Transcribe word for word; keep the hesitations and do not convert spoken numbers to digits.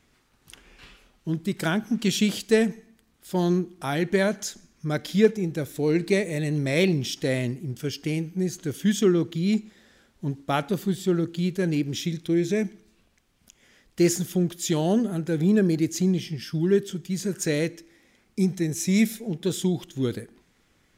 Und die Krankengeschichte von Albert markiert in der Folge einen Meilenstein im Verständnis der Physiologie und Pathophysiologie der Nebenschilddrüse, dessen Funktion an der Wiener Medizinischen Schule zu dieser Zeit intensiv untersucht wurde.